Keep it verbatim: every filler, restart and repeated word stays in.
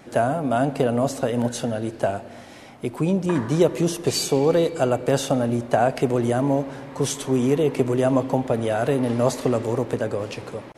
ma anche la nostra emozionalità, e quindi dia più spessore alla personalità che vogliamo costruire e che vogliamo accompagnare nel nostro lavoro pedagogico.